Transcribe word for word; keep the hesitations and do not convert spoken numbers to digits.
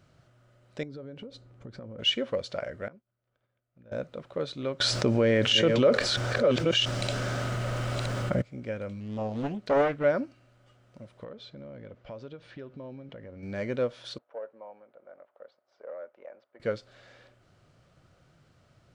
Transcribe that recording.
things of interest, for example, a shear force diagram. That, of course, looks the way it should look. I can get a moment diagram, of course, you know, I get a positive field moment, I get a negative support moment, and then, of course, it's zero at the ends, because